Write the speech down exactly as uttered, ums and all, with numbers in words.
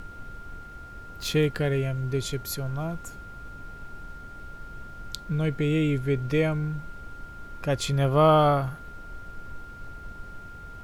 cei care i-am decepționat, noi pe ei îi vedem ca cineva